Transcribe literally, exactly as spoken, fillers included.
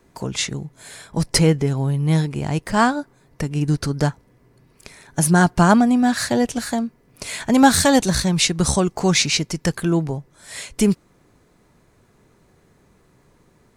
כלשהו, או תדר או אנרגיה. העיקר, תגידו תודה. אז מה הפעם אני מאחלת לכם? אני מאחלת לכם שבכל קושי שתתקלו בו,